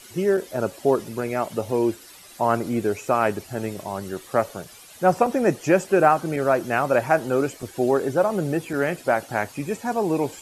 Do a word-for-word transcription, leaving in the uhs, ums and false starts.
here and a port to bring out the hose on either side, depending on your preference. Now, something that just stood out to me right now that I hadn't noticed before is that on the Mister Ranch backpacks, you just have a little